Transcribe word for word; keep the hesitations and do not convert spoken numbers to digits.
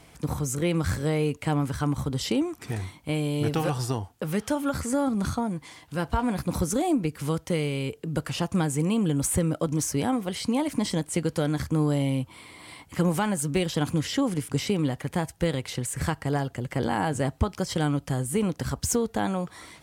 אנחנו חוזרים אחרי כמה וכמה חודשים. כן, וטוב לחזור. וטוב לחזור, נכון. והפעם אנחנו חוזרים בעקבות בקשת מאזינים לנושא מאוד מסוים, אבל שנייה לפני שנציג אותו, אנחנו כמובן נסביר שאנחנו שוב נפגשים להקלטת פרק של שיחה קלה על כלכלה, זה הפודקאסט שלנו, תאזינו, תחפשו אותנו,